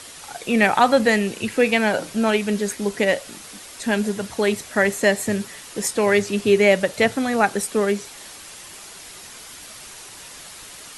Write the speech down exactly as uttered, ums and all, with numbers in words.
you know, other than if we're going to not even just look at terms of the police process and the stories you hear there, but definitely like the stories